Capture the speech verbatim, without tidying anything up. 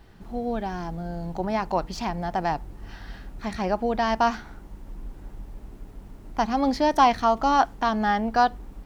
พูดอ่ะมึงกูไม่อยากโกรธพี่แชมป์นะแต่แบบใครๆก็พูดได้ปะแต่ถ้ามึงเชื่อใจเขาก็ตามนั้นก็